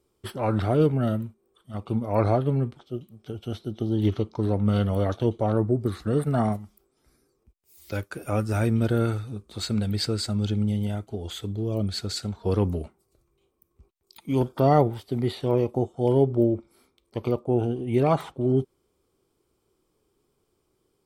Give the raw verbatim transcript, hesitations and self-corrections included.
Alzheimer, nějakým Alzheimer, co jste to teď řekl za jméno, já toho pána vůbec neznám. Tak Alzheimer, to jsem nemyslel samozřejmě nějakou osobu, ale myslel jsem chorobu. Jo tak, už jste myslel jako chorobu, tak jako jiná skůl.